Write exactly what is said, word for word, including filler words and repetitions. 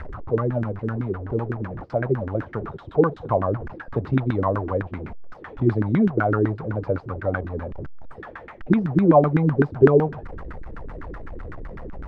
setting electric sports car, the T V R wedgie, using used batteries in the Tesla drive unit. He's vlogging this build